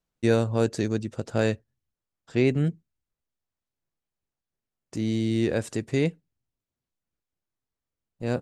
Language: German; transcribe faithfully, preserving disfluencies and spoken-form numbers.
wir heute über die Partei reden, die F D P. Ja,